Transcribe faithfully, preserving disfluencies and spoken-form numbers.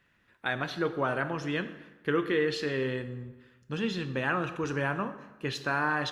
Además, si lo cuadramos bien, creo que es en... No sé si es en verano o después de verano, que está